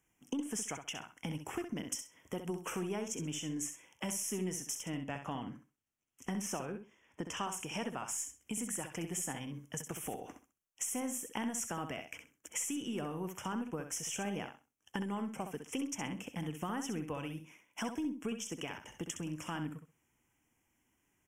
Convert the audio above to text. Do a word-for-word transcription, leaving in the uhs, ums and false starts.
infrastructure and equipment that will create emissions as soon as it's turned back on. And so, the task ahead of us is exactly the same as before. Says Anna Skarbek, C E O of Climate Works Australia, a non-profit think tank and advisory body helping bridge the gap between climate